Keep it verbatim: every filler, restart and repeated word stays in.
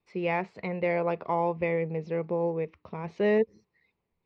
So yes, and they're like all very miserable with classes.